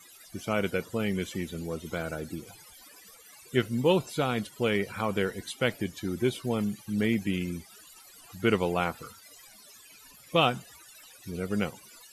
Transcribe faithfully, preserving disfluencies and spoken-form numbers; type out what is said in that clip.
decided that playing this season was a bad idea. If both sides play how they're expected to, this one may be a bit of a laugher. But you never know.